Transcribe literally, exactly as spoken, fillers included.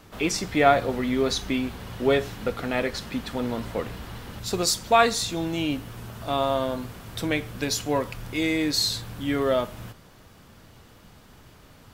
A C P I over U S B with the Connetix P twenty-one forty. So the splice you'll need um, to make this work is your uh,